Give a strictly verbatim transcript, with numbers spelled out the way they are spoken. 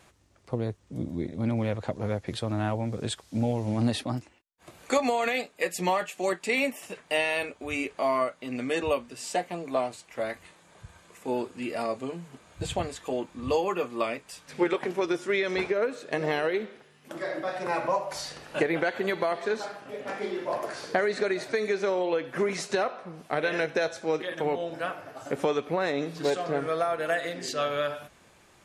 Probably we, we normally have a couple of epics on an album, but there's more of them on this one. Good morning, it's March fourteenth, and we are in the middle of the second last track for the album. This one is called Lord of Light. We're looking for the three amigos and Harry. We're getting back in our box. Getting back in your boxes? Get back in your box. Harry's got his fingers all uh, greased up. I don't yeah. know if that's for, for, warmed up. for the playing. It's a but, song um, with a load of that in, so... Uh...